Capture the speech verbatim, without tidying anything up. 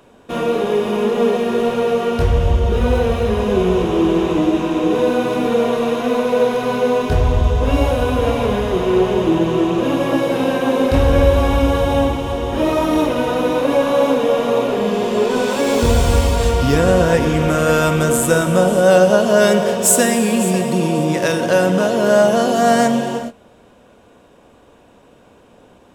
يا إمام الزمان سيدي الأمان